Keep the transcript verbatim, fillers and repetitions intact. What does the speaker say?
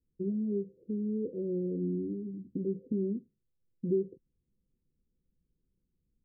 Oui, aussi, euh, des films, des